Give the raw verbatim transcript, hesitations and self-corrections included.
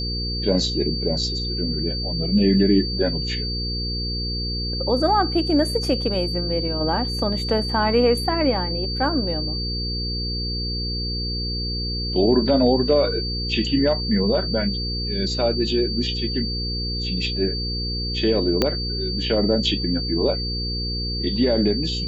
Prenslerin, prenseslerin öyle onların evlerinden oluşuyor. O zaman peki nasıl çekime izin veriyorlar? Sonuçta tarihi eser yani yıpranmıyor mu? Doğrudan orada çekim yapmıyorlar. Ben e, sadece dış çekim için işte şey alıyorlar, e, dışarıdan çekim yapıyorlar. E, diğerlerini